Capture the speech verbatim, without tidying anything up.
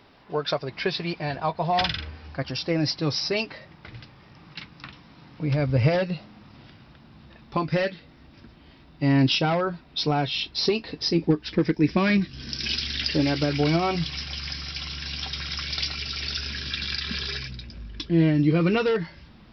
works off electricity and alcohol. Got your stainless steel sink. We have the head, pump head, and shower slash sink. Sink works perfectly fine. Turn that bad boy on. And you have another